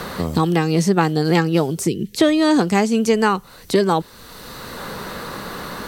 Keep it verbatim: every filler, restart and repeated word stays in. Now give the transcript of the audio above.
嗯、然后我们两个也是把能量用尽，就因为很开心见到，觉得老